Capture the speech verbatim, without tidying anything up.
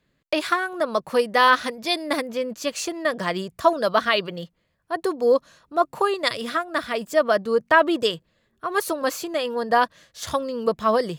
ꯑꯩꯍꯥꯛꯅ ꯃꯈꯣꯏꯗ ꯍꯟꯖꯤꯟ ꯍꯟꯖꯤꯟ ꯆꯦꯛꯁꯤꯟꯅ ꯒꯥꯔꯤ ꯊꯧꯅꯕ ꯍꯥꯏꯕꯅꯤ, ꯑꯗꯨꯕꯨ ꯃꯈꯣꯏꯅ ꯑꯩꯍꯥꯛꯅ ꯍꯥꯏꯖꯕ ꯑꯗꯨ ꯇꯥꯕꯤꯗꯦ ꯑꯃꯁꯨꯡ ꯃꯁꯤꯅ ꯑꯩꯉꯣꯟꯗ ꯁꯥꯎꯅꯤꯡꯕ ꯐꯥꯎꯍꯜꯂꯤ ꯫